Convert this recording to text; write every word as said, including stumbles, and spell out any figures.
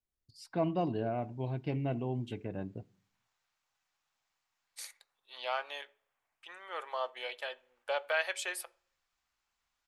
Skandal ya. Bu hakemlerle olmayacak herhalde. Yani bilmiyorum abi ya. Yani ben, ben hep şey